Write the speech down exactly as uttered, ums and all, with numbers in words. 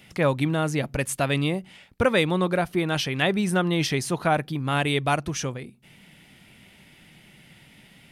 gymnázia predstavenie prvej monografie našej najvýznamnejšej sochárky Márie Bartušovej.